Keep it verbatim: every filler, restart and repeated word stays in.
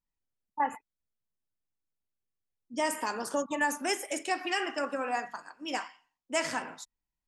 Ya ya estamos, con que nos ves, es que al final me tengo que volver a enfadar. Mira, déjanos.